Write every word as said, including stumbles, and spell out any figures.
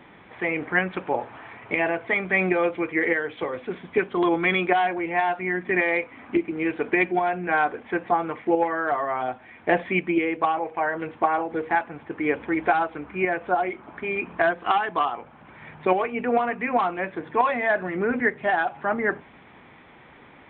Same principle. And the same thing goes with your air source. This is just a little mini guy we have here today. You can use a big one uh, that sits on the floor, or a S C B A bottle, fireman's bottle. This happens to be a three thousand P S I bottle. So what you do want to do on this is go ahead and remove your cap from your